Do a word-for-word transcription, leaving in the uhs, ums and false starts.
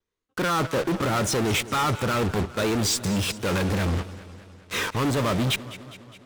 Kráte u práce, než pátral po tajemstvích telegramu. Honza Babič